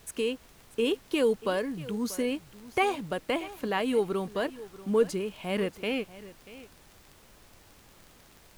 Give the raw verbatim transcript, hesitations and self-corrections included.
کے ایک کے اوپر دوسرے تہ بتہ فلائی اووروں پر مجھے حیرت ہے۔